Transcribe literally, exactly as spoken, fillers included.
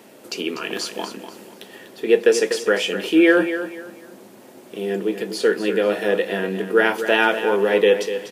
t minus one. So we get this expression here, and we can certainly go ahead and graph that or write it